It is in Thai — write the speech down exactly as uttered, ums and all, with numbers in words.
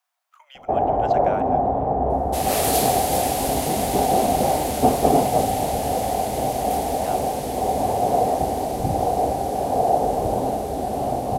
พรุ่งนี้เป็นวันหยุดราชการครับ